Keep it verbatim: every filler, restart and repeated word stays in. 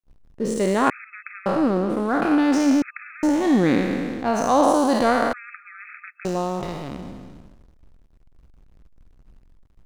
The stenographer recognizing Henry as also the dark law.